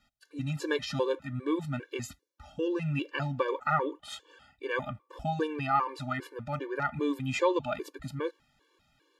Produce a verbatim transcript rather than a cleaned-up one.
you need to make sure that the movement is pulling the elbow out, you know, and pulling the arms away from the body without moving your shoulder blades, because most